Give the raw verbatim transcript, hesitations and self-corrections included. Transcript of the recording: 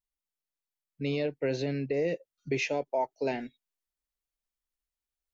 Near present-day Bishop Auckland.